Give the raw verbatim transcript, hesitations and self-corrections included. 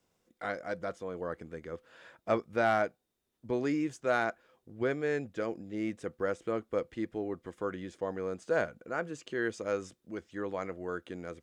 I, I that's the only word I can think of, uh, that believes that women don't need to breast milk, but people would prefer to use formula instead. And I'm just curious, as with your line of work and as a